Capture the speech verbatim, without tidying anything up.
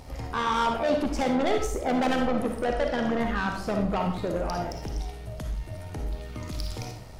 um, eight to ten minutes, and then I'm going to flip it and I'm going to have some brown sugar on it.